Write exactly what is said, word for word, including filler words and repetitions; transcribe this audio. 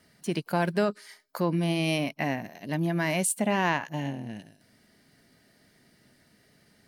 Ti ricordo come, ehm, la mia maestra, ehm